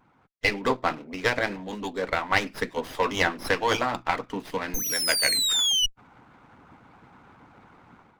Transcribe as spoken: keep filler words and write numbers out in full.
Europan bigarren mundu gerra amaitzeko zorian zegoela hartu zuen lehendakaritza.